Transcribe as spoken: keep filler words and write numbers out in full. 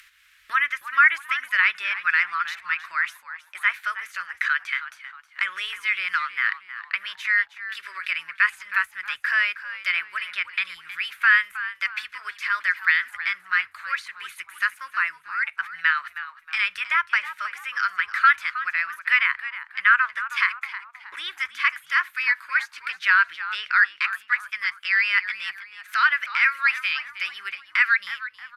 One of the smartest things that I did when I launched my course is I focused on the content. I lasered in on that. I made sure people were getting the best investment they could, that I wouldn't get any refunds, that people would tell their friends, and my course would be successful by word of mouth. And I did that by focusing on my content, what I was good at, and not all the tech. Leave the tech stuff for your course to Kajabi. They are experts in that area, and they've thought of everything that you would ever need.